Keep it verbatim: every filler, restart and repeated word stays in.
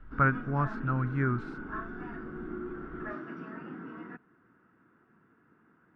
but it was no use.